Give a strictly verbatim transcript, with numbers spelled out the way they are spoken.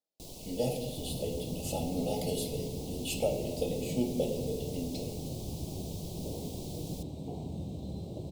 He left his estate to Nathaniel Eckersley, instructed that it should benefit Hinkley.